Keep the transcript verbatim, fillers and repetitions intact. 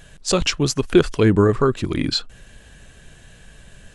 Such was the fifth labor of Hercules.